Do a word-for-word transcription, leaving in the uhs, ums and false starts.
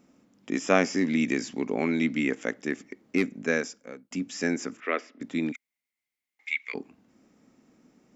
Decisive leaders would only be effective if there's a deep sense of trust between people.